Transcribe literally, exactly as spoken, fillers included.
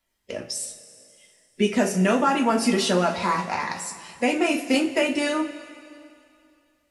because nobody wants you to show up half-assed. They may think they do,